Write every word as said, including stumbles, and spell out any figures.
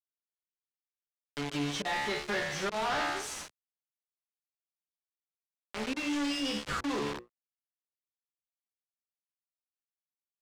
You check it for drugs. I usually eat poop.